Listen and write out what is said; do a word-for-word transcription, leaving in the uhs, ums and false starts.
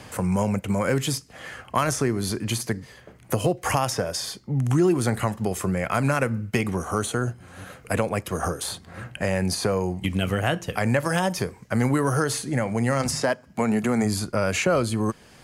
from moment to moment. It was just, honestly, it was just the, the whole process really was uncomfortable for me. I'm not a big rehearser. I don't like to rehearse. And so... You'd never had to. I never had to. I mean, we rehearse, you know, when you're on set, when you're doing these uh, shows, you were